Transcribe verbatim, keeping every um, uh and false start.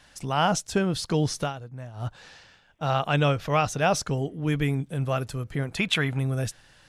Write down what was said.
Last term of school started now. Uh, I know for us at our school, we're being invited to a parent-teacher evening where they